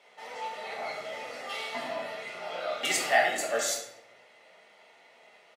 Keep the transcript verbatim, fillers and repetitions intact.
These patties are